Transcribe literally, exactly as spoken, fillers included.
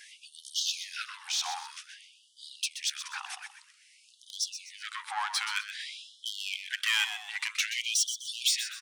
use it to resolve interpersonal conflict. Looking forward to it. Again, you can use it